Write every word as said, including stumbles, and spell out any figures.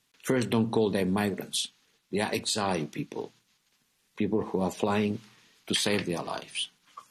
First, don't call them migrants. They are exiled people, people who are flying to save their lives.